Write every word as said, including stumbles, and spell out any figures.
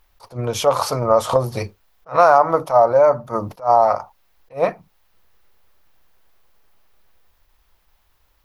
كنت من الشخص من الاشخاص دي. انا يا عم بتاع لعب بتاع ايه.